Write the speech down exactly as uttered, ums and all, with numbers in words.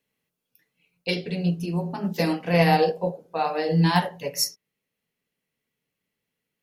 El primitivo panteón real ocupaba el nártex.